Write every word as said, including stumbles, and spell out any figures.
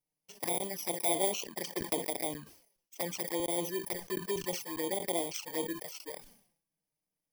Faena cercades després del terreny, sense que hi hagi cap tipus de solera per a la seva habitació.